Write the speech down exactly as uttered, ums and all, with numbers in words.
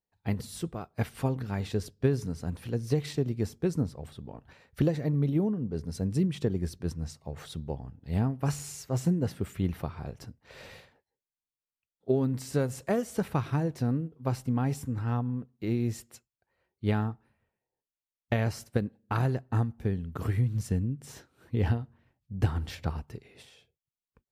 ein super erfolgreiches Business, ein vielleicht sechsstelliges Business aufzubauen, vielleicht ein Millionen-Business, ein siebenstelliges Business aufzubauen. Ja, was, was sind das für Fehlverhalten? Und das erste Verhalten, was die meisten haben, ist, ja, erst wenn alle Ampeln grün sind, ja, dann starte ich.